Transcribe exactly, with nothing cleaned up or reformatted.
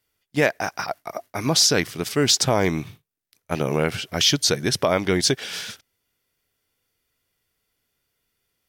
Yeah, I, I, I must say, for the first time, I don't know if I should say this, but I'm going to.